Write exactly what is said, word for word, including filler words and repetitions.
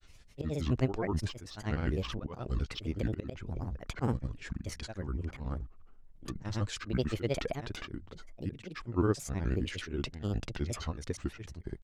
It is of importance to society as well to the individual all the time to discover new time. To ask to be fit attitudes, each person should attain to possess this efficiency.